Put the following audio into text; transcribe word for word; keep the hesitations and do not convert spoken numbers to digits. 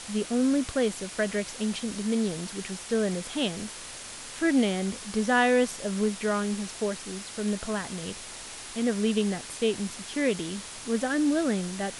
the only place of Frederick's ancient dominions which was still in his hands, Ferdinand, desirous of withdrawing his forces from the Palatinate, and of leaving that state in security, was unwilling that